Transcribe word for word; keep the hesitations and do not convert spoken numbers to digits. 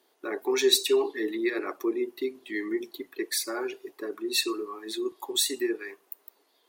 La congestion est liée à la politique du multiplexage établie sur le réseau considéré.